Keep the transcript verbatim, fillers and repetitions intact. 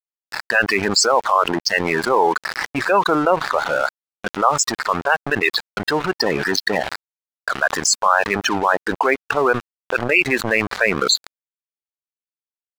Dante himself hardly ten years old, he felt a love for her that lasted from that minute until the day of his death, and that inspired him to write the great poem that made his name famous.